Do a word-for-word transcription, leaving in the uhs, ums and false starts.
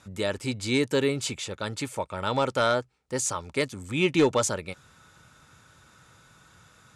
विद्यार्थी जे तरेन शिक्षकांचीं फकाणां मारतात तें सामकेंच वीट येवपासारकें.